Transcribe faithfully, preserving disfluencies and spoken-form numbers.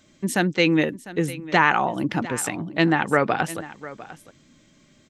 something that something is that all encompassing and that robust. And that robust.